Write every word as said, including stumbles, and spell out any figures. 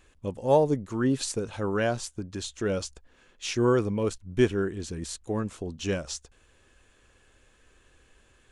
Of all the griefs that harass the distressed, sure the most bitter is a scornful jest.